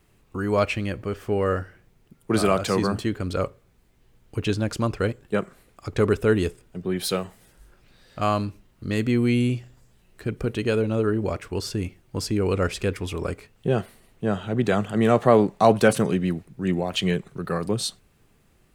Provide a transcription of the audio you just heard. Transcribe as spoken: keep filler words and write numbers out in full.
rewatching it before. What is it? Uh, October season two comes out, which is next month, right? Yep. October thirtieth. I believe so. Um, maybe we could put together another rewatch. We'll see. We'll see what our schedules are like. Yeah, yeah, I'd be down. I mean, I'll probably, I'll definitely be rewatching it regardless.